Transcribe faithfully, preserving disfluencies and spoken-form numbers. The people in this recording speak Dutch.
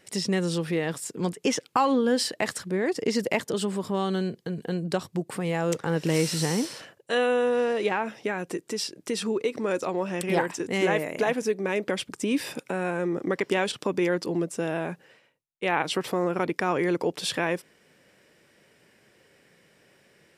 Het is net alsof je echt... Want is alles echt gebeurd? Is het echt alsof we gewoon een, een, een dagboek van jou aan het lezen zijn? Uh, ja, ja het, het, is, het is hoe ik me het allemaal herinner. Ja, het ja, blijft, ja, ja. blijft natuurlijk mijn perspectief. Um, maar ik heb juist geprobeerd om het uh, ja, een soort van radicaal eerlijk op te schrijven.